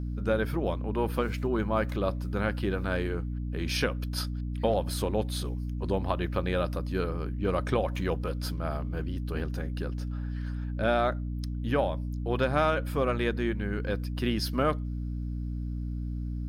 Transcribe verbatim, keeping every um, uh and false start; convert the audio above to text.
därifrån. Och då förstår ju Michael att den här killen är ju, är ju köpt av Sollozzo. Och de hade ju planerat att göra, göra klart jobbet med, med Vito helt enkelt. Eh, ja, och det här föranleder ju nu ett krismöte